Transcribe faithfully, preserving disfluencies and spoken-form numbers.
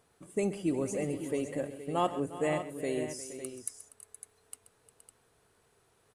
Think he was any faker, not with that face.